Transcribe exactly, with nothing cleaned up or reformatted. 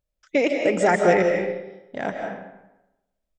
Exactly. Yeah.